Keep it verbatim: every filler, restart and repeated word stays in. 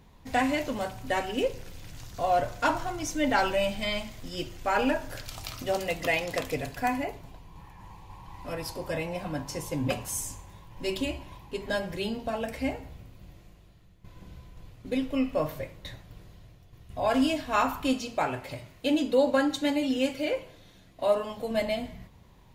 है तो मत डालिए। और अब हम इसमें डाल रहे हैं ये पालक जो हमने ग्राइंड करके रखा है और इसको करेंगे हम अच्छे से मिक्स। देखिए कितना ग्रीन पालक है, बिल्कुल परफेक्ट। और ये हाफ के जी पालक है, यानी दो बंच मैंने लिए थे और उनको मैंने